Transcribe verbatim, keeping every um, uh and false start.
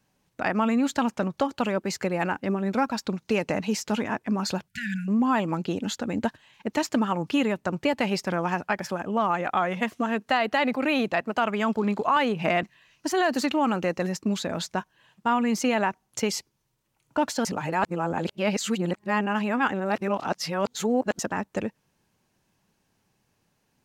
Tai mä olin just aloittanut tohtoriopiskelijana ja mä olin rakastunut tieteen historiaan ja mä olin sellainen maailman kiinnostavinta. Että tästä mä haluan kirjoittaa, mutta tieteen historia on vähän aika sellainen laaja aihe. Mä olin, että tämä ei, tämä ei niinku riitä, että mä tarvitsen jonkun niinku aiheen. Ja se löytyi sitten luonnontieteellisestä museosta. Mä olin siellä siis kaksitoista tilalla, eli Jeesus, näyttely.